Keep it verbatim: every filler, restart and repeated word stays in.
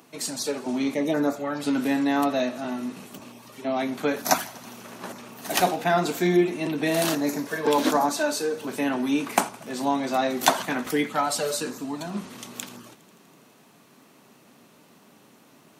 weeks instead of a week. I got enough worms in the bin now that um, you know I can put a couple pounds of food in the bin and they can pretty well process it within a week, as long as I kind of pre-process it for them.